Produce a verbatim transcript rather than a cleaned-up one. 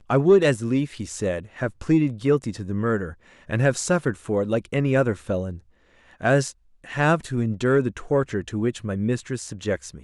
I would as lief, he said, have pleaded guilty to the murder, and have suffered for it like any other felon, as have to endure the torture to which my mistress subjects me.